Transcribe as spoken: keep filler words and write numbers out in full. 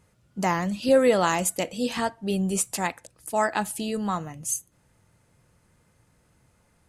Then he realized that he had been distracted for a few moments.